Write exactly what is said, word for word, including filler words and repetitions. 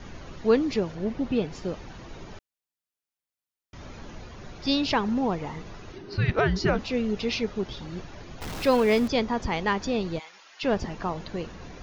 闻者无不变色。今上默然，本作治愈之事不提。众人见他采纳谏言，这才告退。